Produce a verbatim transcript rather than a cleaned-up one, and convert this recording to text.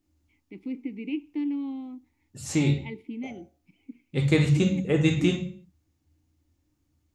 Te fuiste directo a lo, al, Sí, al final. es que es distin- es distin-